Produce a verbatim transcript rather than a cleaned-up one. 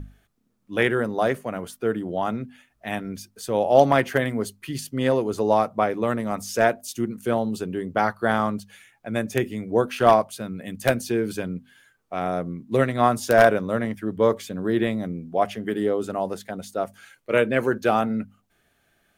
later in life when I was thirty-one. And so all my training was piecemeal. It was a lot by learning on set, student films, and doing background, and then taking workshops and intensives and um, learning on set and learning through books and reading and watching videos and all this kind of stuff. But I'd never done